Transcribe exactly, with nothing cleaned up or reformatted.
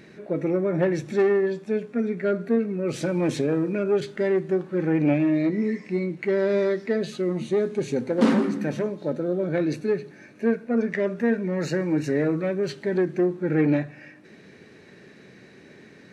Quatre evangelis tristes, predicantes, mossa una descarito que reina mi quinca, que son siete, siete evangelistas son, cuatro evangelis tres, tres predicantes, mossa una descarito que reina.